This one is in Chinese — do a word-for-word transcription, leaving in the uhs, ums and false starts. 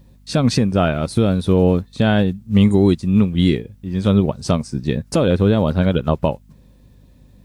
像现在啊，虽然说现在名古屋已经怒夜了，已经算是晚上时间，照理来说现在晚上应该冷到爆，